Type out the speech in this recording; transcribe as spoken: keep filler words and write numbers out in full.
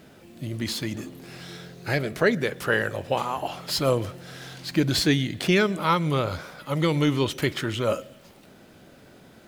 You can be seated. I haven't prayed that prayer in a while, so it's good to see you. Kim, I'm uh, I'm going to move those pictures up.